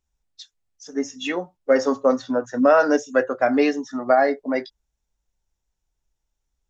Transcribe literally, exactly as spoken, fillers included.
Você decidiu quais são os planos do final de semana? Se vai tocar mesmo, se não vai? Como é que